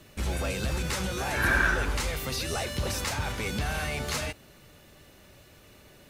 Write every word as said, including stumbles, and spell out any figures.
Wait, let me dim the light. Look different. She like, boy, stop it. Nah, I ain't playing.